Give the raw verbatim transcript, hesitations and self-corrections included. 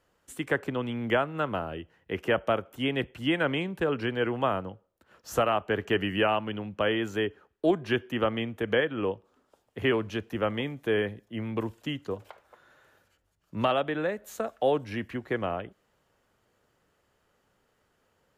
che non inganna mai e che appartiene pienamente al genere umano? Sarà perché viviamo in un paese oggettivamente bello e oggettivamente imbruttito? Ma la bellezza, oggi più che mai,